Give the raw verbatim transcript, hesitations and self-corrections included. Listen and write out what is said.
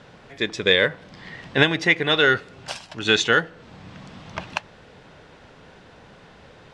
Connected to there. And then we take another resistor